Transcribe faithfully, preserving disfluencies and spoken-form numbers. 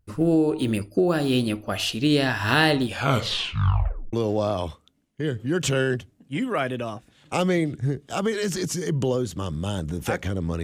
huu imekuwa yenye kuashiria hali hasi. Little while. Here, your turn. You write it off. I mean, I mean, it's, it's, it blows my mind that that kind of money